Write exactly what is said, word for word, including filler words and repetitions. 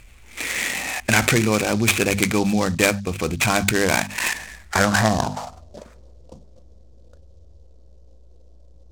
And I pray, Lord, I wish that I could go more in depth, but for the time period, I, I don't have.